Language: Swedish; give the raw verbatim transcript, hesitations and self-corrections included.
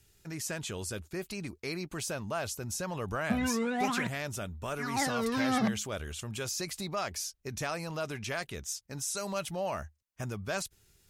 Essentials at fifty to eighty percent less than similar brands. Get your hands on buttery soft cashmere sweaters from just sixty bucks, Italian leather jackets, and so much more. And the best